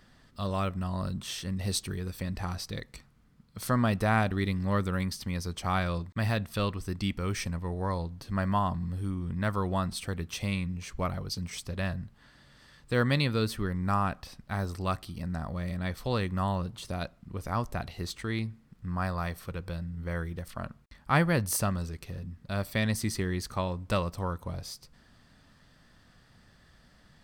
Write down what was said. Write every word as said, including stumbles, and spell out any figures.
a lot of knowledge and history of the fantastic. From my dad reading Lord of the Rings to me as a child, my head filled with a deep ocean of a world, to my mom, who never once tried to change what I was interested in. There are many of those who are not as lucky in that way, and I fully acknowledge that without that history, my life would have been very different. I read some as a kid, a fantasy series called Delator Quest.